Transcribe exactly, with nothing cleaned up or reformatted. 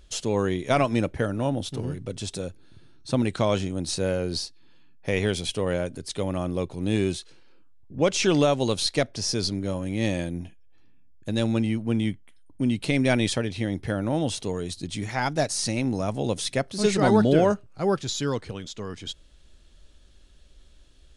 story. I don't mean a paranormal story, mm-hmm. but just a somebody calls you and says, hey, here's a story that's going on local news. What's your level of skepticism going in? And then when you when you when you came down and you started hearing paranormal stories, did you have that same level of skepticism oh, sure. or I more? A, I worked a serial killing store, which is